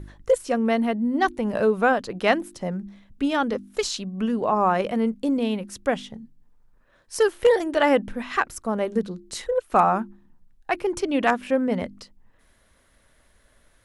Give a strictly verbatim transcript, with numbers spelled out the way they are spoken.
This young man had nothing overt against him, beyond a fishy blue eye and an inane expression. So feeling that I had perhaps gone a little too far, I continued after a minute.